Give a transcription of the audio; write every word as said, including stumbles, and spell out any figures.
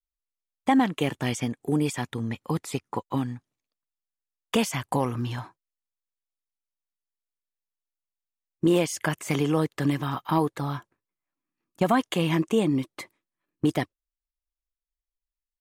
Tämänkertaisen unisatumme otsikko on Kesäkolmio. Mies katseli loittonevaa autoa, ja vaikkei hän tiennyt, mitä